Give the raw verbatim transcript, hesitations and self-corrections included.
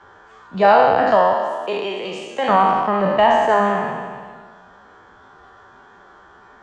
Young Adults. It is a spin-off from the best-selling